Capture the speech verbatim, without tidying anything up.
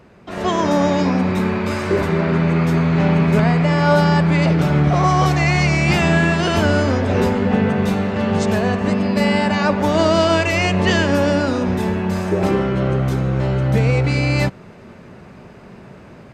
Right now I'd be holding you. There's nothing that I wouldn't do, baby.